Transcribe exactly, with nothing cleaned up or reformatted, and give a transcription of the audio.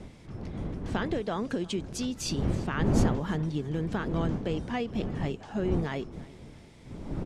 反對黨拒絕支持反仇恨言論法案，被批評係虛偽。